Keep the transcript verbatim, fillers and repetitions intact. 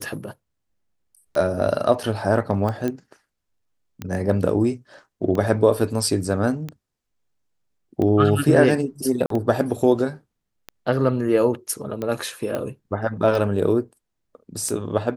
تحبها؟ آه، قطر الحياة رقم واحد. إنها جامدة قوي. وبحب وقفة ناصية زمان. أغلى من وفي أغاني الياقوت. كتير، وبحب خوجة. أغلى من الياقوت ولا مالكش فيها أوي؟ بحب أغلى من الياقوت. بس بحب